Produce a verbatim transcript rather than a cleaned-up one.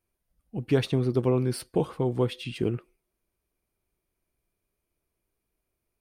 "objaśniał zadowolony z pochwał właściciel."